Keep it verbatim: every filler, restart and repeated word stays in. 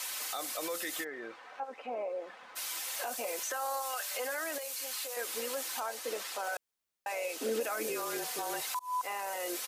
I'm I'm okay curious. Okay. Okay, so in our relationship, we was toxic as fuck. Like, we would argue over the smallest and